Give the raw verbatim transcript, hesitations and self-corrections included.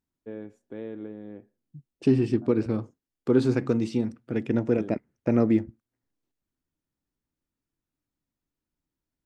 es tele. Sí, sí, sí, por eso, por eso esa condición, para que no fuera Sí. tan, tan obvio.